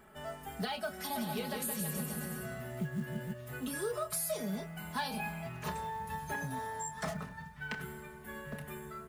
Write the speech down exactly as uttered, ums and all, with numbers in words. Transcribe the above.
外国からの留学生。留学生？入る。